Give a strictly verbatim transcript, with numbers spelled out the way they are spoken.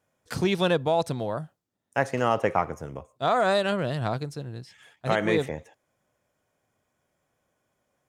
Cleveland at Baltimore. Actually, no, I'll take Hockenson both. All right, all right. Hockenson it is. I all right, Mayfield.